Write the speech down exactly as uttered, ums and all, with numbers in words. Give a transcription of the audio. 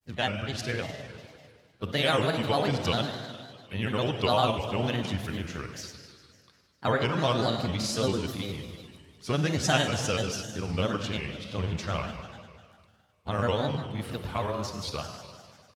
They've got a big tail, but they are what you've always done, and you're an old dog with no energy for new tricks. Our inner monologue can be so defeating. Something inside us says it'll never change, don't even try. On our own, we feel powerless and stuck.